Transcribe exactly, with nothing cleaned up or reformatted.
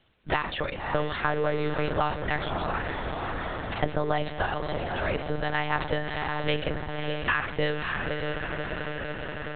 that choice. So how do I do weight loss and exercise as a lifestyle choice? So then I have to make it active